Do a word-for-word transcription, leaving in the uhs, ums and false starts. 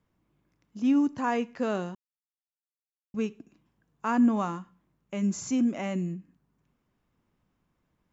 Liu Thai Ker, Hedwig Anuar and Sim Ann